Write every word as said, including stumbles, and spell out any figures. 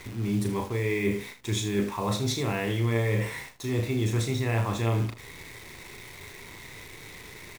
你怎么会就是跑到新西兰？因为之前听你说新西兰好像